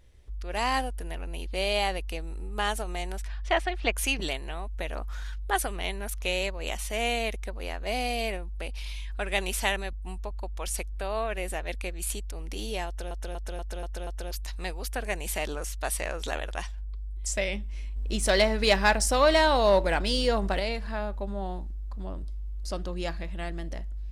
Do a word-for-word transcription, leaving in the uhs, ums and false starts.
tener una idea de que más o menos, o sea, soy flexible, ¿no? Pero más o menos qué voy a hacer, qué voy a ver, ve- organizarme un poco por sectores, a ver qué visito un día, otro, otro, otro, otro, otro, otro. Me gusta organizar los paseos, la verdad. Sí. ¿Y solés viajar sola o con amigos, en pareja? ¿Cómo, cómo son tus viajes generalmente?